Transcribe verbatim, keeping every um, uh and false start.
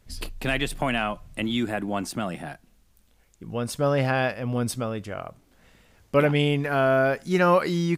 Can I just point out, and you had one smelly hat. One smelly hat and one smelly job. But, yeah. I mean, uh, you know, you